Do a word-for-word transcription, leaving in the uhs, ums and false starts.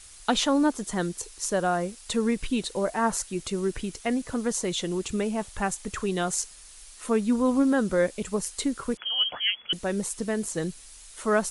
"I shall not attempt," said I, "to repeat or ask you to repeat any conversation which may have passed between us, for you will remember it was too quick by Mister Benson for us